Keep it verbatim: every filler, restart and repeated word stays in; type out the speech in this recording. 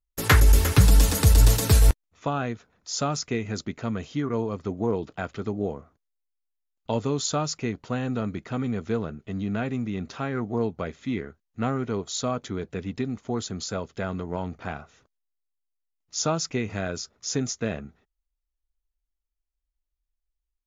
five. Sasuke has become a hero of the world after the war. Although Sasuke planned on becoming a villain and uniting the entire world by fear, Naruto saw to it that he didn't force himself down the wrong path. Sasuke has, since then,